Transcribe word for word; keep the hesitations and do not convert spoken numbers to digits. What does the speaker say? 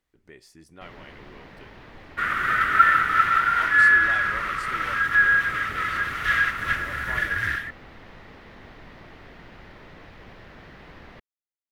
the best. There's no way in the world to. Obviously, later on, I still want to do it because I find it.